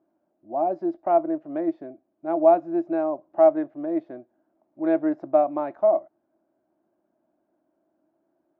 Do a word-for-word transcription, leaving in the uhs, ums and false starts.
Why is this private information? Now, why is this now private information whenever it's about my car?